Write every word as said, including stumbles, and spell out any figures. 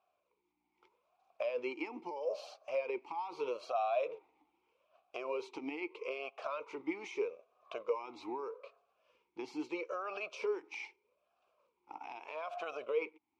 And the impulse had a positive side. It was to make a contribution to God's work. This is the early church. Uh, after the great